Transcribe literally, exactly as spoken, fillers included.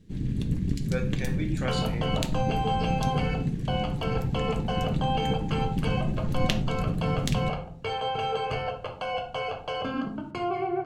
But can we trust him?